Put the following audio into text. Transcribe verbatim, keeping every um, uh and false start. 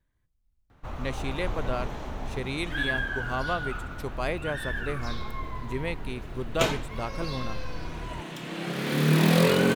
ਨਸ਼ੀਲੇ ਪਦਾਰਥ ਸਰੀਰ ਦੀਆਂ ਗੁਹਾਵਾਂ ਵਿੱਚ ਛੁਪਾਏ ਜਾ ਸਕਦੇ ਹਨ, ਜਿਵੇਂ ਕਿ ਗੁਦਾ ਵਿੱਚ ਦਾਖਲ ਹੋਣਾ।